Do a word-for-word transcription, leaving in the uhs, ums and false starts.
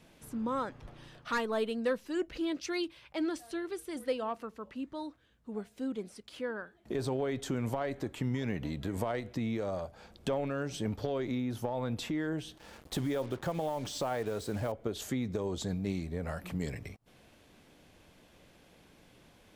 month, highlighting their food pantry and the services they offer for people who are food insecure. It's a way to invite the community, to invite the uh, donors, employees, volunteers to be able to come alongside us and help us feed those in need in our community.